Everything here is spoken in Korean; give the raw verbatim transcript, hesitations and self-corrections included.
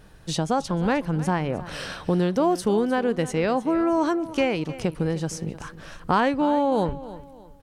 주셔서 정말 감사해요. 오늘도 좋은 하루 되세요. 홀로 함께 이렇게 보내주셨습니다. 아이고